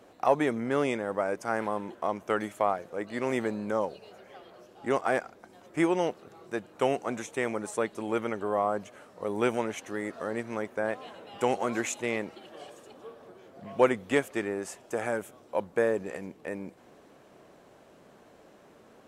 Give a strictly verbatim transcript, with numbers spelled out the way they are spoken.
I'll be a millionaire by the time I'm I'm thirty-five. Like, you don't even know. You don't. I people don't that don't understand what it's like to live in a garage or live on a street or anything like that. Don't understand what a gift it is to have a bed and and